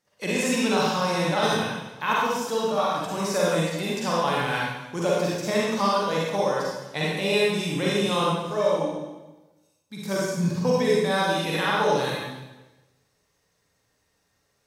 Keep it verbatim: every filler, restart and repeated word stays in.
It isn't even a high-end iMac. Apple's still got the twenty-seven inch Intel iMac with up to ten Comet Lake cores and A M D Radeon Pro because no Big Navi in Apple land